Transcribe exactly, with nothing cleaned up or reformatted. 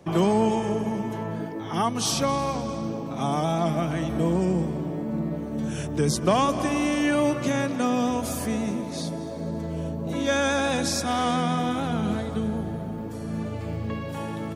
No, I'm sure I know there's nothing you cannot fix. Yes, I